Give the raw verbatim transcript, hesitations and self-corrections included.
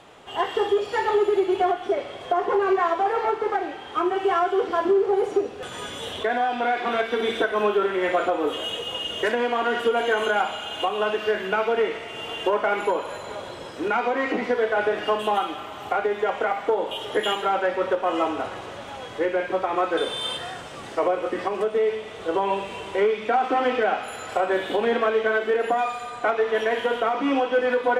একশো বিশ টাকা মজুরি দিতে হচ্ছে, তখন আমরা আবারও বলতে পারি আমরা কি আদৌ স্বাধীন হয়েছি? কেন আমরা এখন একশো বিশ টাকা মজুরি নিয়ে কথা বলবো? কেন এই মানুষগুলোকে আমরা বাংলাদেশের নাগরিক কোট আনকোট নাগরিক হিসেবে তাদের সম্মান, তাদের যা প্রাপ্য সেটা আমরা আদায় করতে পারলাম না? এই ব্যর্থতা আমাদেরও। সবার প্রতি সংহতি এবং এই চা শ্রমিকরা তাদের ভূমির মালিকানা ফিরে পাক, তাদের যে ন্যায্য দাবি মজুরির উপরে